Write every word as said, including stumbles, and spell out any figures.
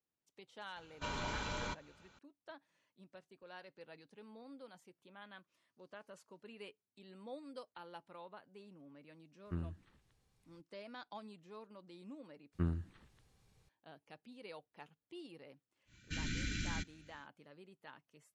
speciale per Radio tre Tutta, in particolare per Radio Tre Mondo, una settimana votata a scoprire il mondo alla prova dei numeri. Ogni giorno mm. un tema, ogni giorno dei numeri. Mm. Uh, capire o carpire la verità dei dati, la verità che